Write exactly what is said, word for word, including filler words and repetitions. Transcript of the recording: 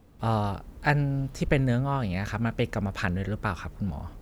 เอ่ออันที่เป็นเนื้องอกอย่างเงี้ยครับมันเป็นกรรมพันธุ์ด้วยหรือเปล่าครับคุณหมอ